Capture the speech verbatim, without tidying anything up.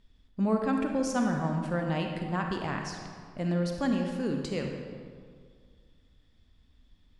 A more comfortable summer home for a night could not be asked, and there was plenty of food, too.